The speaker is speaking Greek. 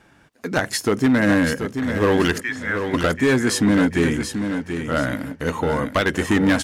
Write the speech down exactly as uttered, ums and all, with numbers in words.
Εντάξει, το ότι είμαι ευρωβουλευτής της Δημοκρατίας δεν σημαίνει ότι έχω παραιτηθεί μιας